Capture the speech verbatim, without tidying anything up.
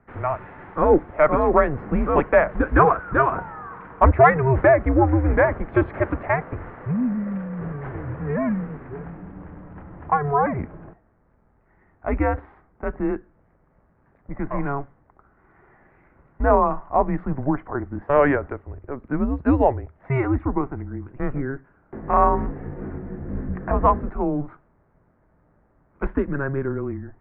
Not. Oh. Have oh, his friends leave oh, like that. Noah, Noah. I'm trying to move back. You weren't moving back. You just kept attacking. I'm right. I guess that's it. Because, you know, Noah, obviously the worst part of this. Oh, yeah, definitely. It was, it was, it was all me. See, at least we're both in agreement mm-hmm. here. Um, I was also told a statement I made earlier